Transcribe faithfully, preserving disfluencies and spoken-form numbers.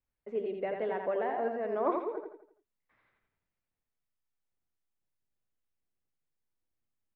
Así limpiarte la cola, o sea, no.